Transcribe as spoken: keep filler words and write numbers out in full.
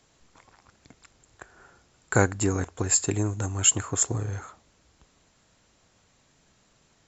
как делать пластилин в домашних условиях